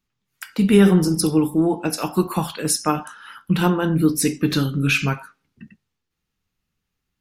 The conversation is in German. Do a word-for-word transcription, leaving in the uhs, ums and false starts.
Die Beeren sind sowohl roh als auch gekocht essbar und haben einen würzig-bitteren Geschmack.